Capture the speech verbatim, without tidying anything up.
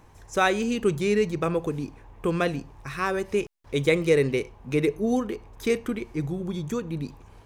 so a yehi to jeereji Bamako ɗi to Mali a hawete e jangere nde gueɗe urde cettude e guuɓuji joɗɗi ɗi